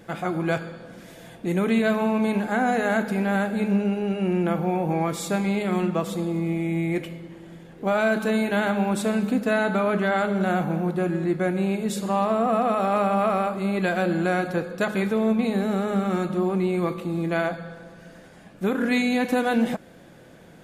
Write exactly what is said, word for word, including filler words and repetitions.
حوله لنريه من آياتنا إنه هو السميع البصير. وآتينا موسى الكتاب وجعلناه هدى لبني إسرائيل ألا تتخذوا من دوني وكيلا ذرية من